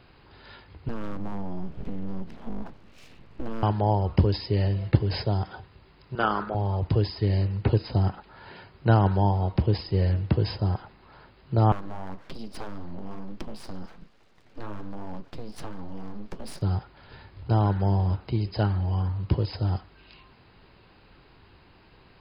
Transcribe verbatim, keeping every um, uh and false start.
南无普贤菩萨，南无普贤菩萨，南无普贤菩萨，南无地藏王菩萨，南无地藏王菩萨，南无地藏王菩萨。